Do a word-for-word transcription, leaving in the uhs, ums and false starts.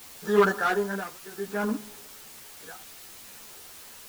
ഇതിലൂടെ കാര്യങ്ങളെ അപഗ്രഥിക്കാനും